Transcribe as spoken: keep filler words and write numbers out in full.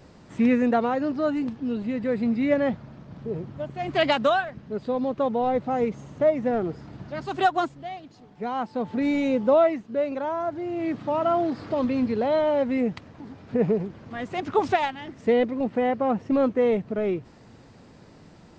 Precisa, ainda mais nos dias de hoje em dia, né? Você é entregador? Eu sou motoboy faz seis anos. Já sofreu algum acidente? Já sofri dois bem graves, fora uns tombinhos de leve. Mas sempre com fé, né? Sempre com fé para se manter por aí.